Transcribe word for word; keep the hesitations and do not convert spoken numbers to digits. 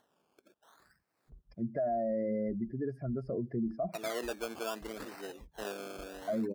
انت بتدرس هندسه قلت لي صح؟ انا اقول لك بقى عندنا ازاي. آه... ايوه